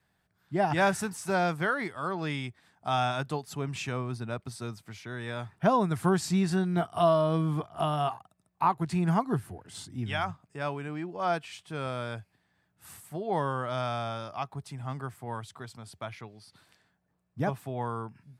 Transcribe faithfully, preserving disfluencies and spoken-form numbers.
Yeah. Yeah, since uh, very early uh, Adult Swim shows and episodes for sure, yeah. Hell, in the first season of uh, Aqua Teen Hunger Force, even. Yeah, yeah, we we watched uh, four uh, Aqua Teen Hunger Force Christmas specials. Yep. Before